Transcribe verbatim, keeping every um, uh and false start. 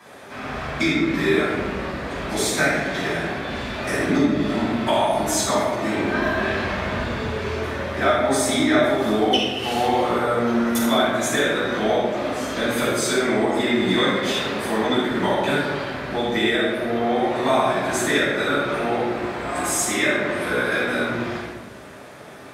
Ydre og sterkere enn noen annen skapning. Jeg må si jeg har fått lov å um, være til stede på en fødsel nå i New York for noen uker tilbake. Og det å være til stede og se en